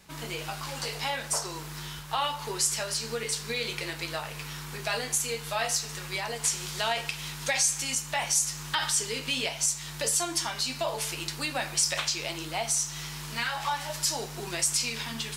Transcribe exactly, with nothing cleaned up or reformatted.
I called it Parent School. Our course tells you what it's really going to be like. We balance the advice with the reality, like rest is best. Absolutely yes. But sometimes you bottle feed. We won't respect you any less. Now I have taught almost two hundred